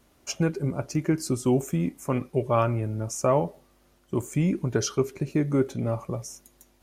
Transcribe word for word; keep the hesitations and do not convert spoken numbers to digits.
Abschnitt im Artikel zu Sophie von Oranien-Nassau: Sophie und der schriftliche Goethe-Nachlass.